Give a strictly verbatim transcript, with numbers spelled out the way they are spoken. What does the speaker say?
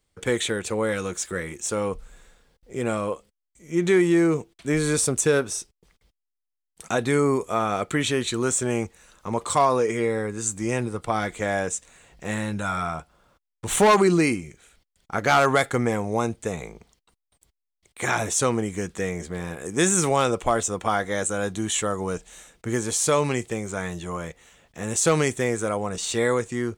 picture to where it looks great. So, you know, you do you. These are just some tips. I do uh, appreciate you listening. I'm going to call it here. This is the end of the podcast. And uh, before we leave, I got to recommend one thing. God, there's so many good things, man. This is one of the parts of the podcast that I do struggle with because there's so many things I enjoy. And there's so many things that I want to share with you.